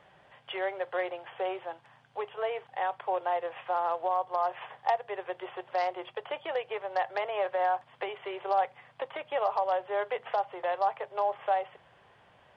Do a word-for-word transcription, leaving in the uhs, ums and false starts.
during the breeding season, which leaves our poor native uh, wildlife at a bit of a disadvantage, particularly given that many of our species, like particular hollows, they're a bit fussy. They like it north face.